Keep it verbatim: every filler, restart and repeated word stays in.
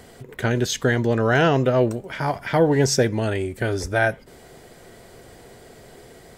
kind of scrambling around. Oh, how, how are we going to save money? Because that...